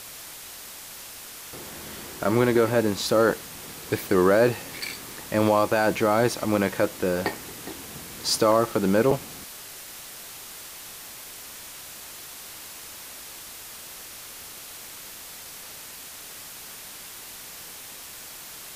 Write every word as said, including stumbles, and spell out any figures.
I'm going to go ahead and start with the red, and while that dries I'm going to cut the star for the middle.